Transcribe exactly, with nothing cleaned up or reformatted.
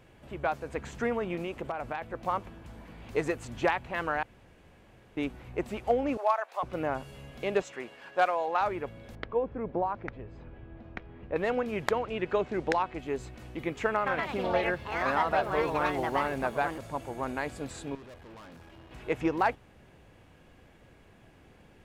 About that's extremely unique about a Vactor pump is its jackhammer. It's the only water pump in the industry that will allow you to go through blockages. And then when you don't need to go through blockages, you can turn on an accumulator and all that hose line will run and that Vactor pump will run nice and smooth up the line. If you like